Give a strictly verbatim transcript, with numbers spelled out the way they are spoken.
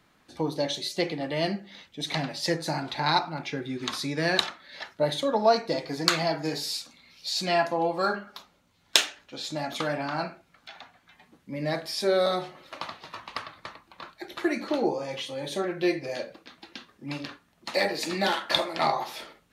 as opposed to actually sticking it in. Just kind of sits on top. Not sure if you can see that. But I sort of like that because then you have this snap over. Just snaps right on. I mean, that's, uh, that's pretty cool, actually. I sort of dig that. I mean, that is not coming off.